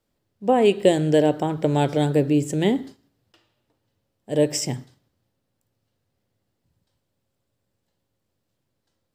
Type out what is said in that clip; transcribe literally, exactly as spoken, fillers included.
By के अंदर आपां टमाटरां के बीच में रखस्यां।